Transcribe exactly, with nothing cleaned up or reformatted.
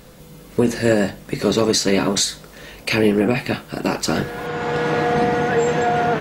with her, because obviously I was carrying Rebecca at that time.